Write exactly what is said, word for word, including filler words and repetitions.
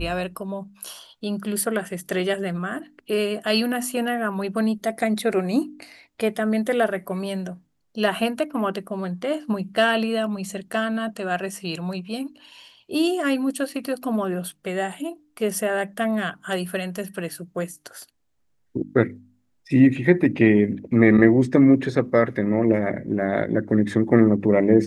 a ver como incluso las estrellas de mar. Eh, hay una ciénaga muy bonita acá en Choroní que también te la recomiendo. La gente, como te comenté, es muy cálida, muy cercana, te va a recibir muy bien. Y hay muchos sitios como de hospedaje que se adaptan a, a diferentes presupuestos. Súper. Sí, fíjate que me, me gusta mucho esa parte, ¿no? La, la, la conexión con la naturaleza.